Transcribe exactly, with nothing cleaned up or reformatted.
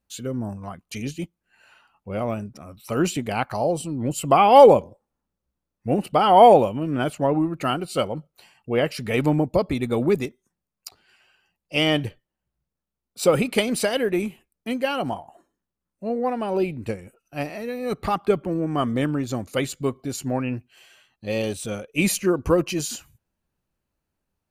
see them on like Tuesday. Well, and uh, Thursday, guy calls and wants to buy all of them. Wants to buy all of them, and that's why we were trying to sell them. We actually gave him a puppy to go with it. And so he came Saturday and got them all. Well, what am I leading to? And it popped up on one of my memories on Facebook this morning as uh, Easter approaches.